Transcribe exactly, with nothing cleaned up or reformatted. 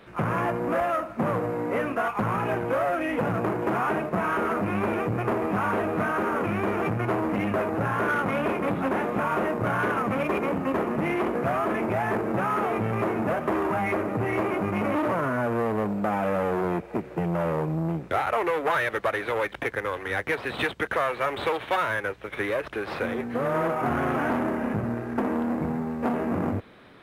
I smell smoke in the auditorium. Charlie Brown, Charlie Brown, he's a clown. That's Charlie Brown. He's gonna get stoned. Just wait and see. Why everybody always picking on me? I don't know why everybody's always picking on me. I guess it's just because I'm so fine, as the Fiestas say.